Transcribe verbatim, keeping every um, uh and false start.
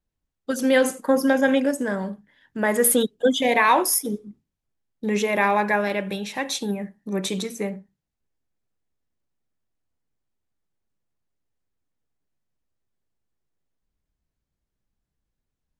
Os meus, com os meus amigos, não. Mas assim, no geral, sim. No geral, a galera é bem chatinha, vou te dizer.